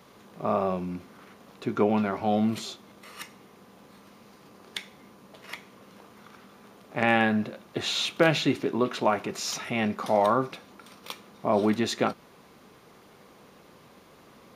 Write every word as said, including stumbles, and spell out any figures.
um, to go in their homes. And especially if it looks like it's hand carved. Uh, we just got